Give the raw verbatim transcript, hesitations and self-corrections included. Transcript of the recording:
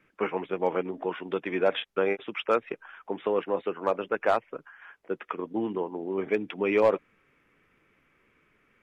Depois vamos desenvolvendo um conjunto de atividades que têm substância, como são as nossas jornadas da caça, portanto, que redundam no evento maior